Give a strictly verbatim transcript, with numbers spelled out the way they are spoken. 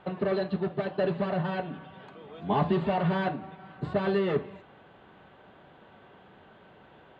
Kontrol yang cukup baik dari Farhan. Masih Farhan. Salib.